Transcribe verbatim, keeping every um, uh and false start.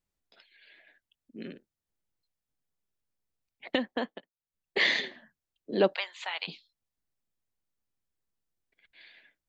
Mm, lo pensaré.